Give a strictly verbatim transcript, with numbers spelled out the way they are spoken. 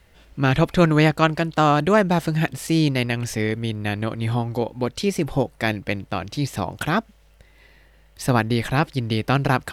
มาทบทวนไวยากรณ์กันต่อด้วยแบบฝึกหัด สี่ ในหนังสือมินนาโนะนิฮงโกะบทที่สิบหกกันเป็นตอนที่สองครับสวัสดีครับยินดีต้อนรับ